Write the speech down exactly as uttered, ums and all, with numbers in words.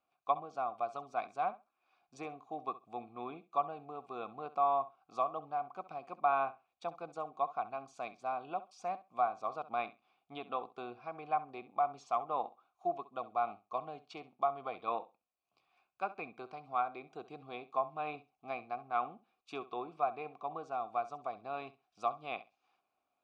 có mưa rào và dông rải rác. Riêng khu vực vùng núi có nơi mưa vừa mưa to, gió đông nam cấp hai, cấp ba. Trong cơn dông có khả năng xảy ra lốc sét và gió giật mạnh. Nhiệt độ từ hai mươi lăm đến ba mươi sáu độ, khu vực đồng bằng có nơi trên ba mươi bảy độ. Các tỉnh từ Thanh Hóa đến Thừa Thiên Huế có mây, ngày nắng nóng, chiều tối và đêm có mưa rào và dông vài nơi, gió nhẹ.